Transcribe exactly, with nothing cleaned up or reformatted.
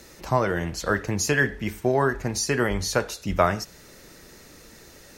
Tolerance are considered before considering such devices.